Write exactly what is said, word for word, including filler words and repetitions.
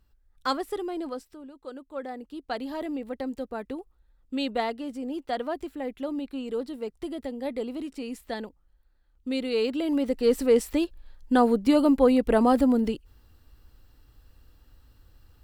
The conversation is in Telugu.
అవసరమైన వస్తువులు కొనుక్కోడానికి పరిహారం ఇవ్వటంతో పాటు, మీ బ్యాగేజీని తర్వాతి ఫ్లైట్లో మీకు ఈరోజు వ్యక్తిగతంగా డెలివరీ చేయిస్తాను. మీరు ఎయిర్లైన్ మీద కేసు వేస్తే, నా ఉద్యోగం పోయే ప్రమాదం ఉంది.